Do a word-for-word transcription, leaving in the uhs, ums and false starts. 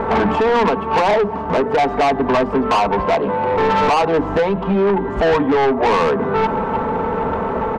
Chill, let's pray. Let's ask God to bless this Bible study. Father, thank you for your word.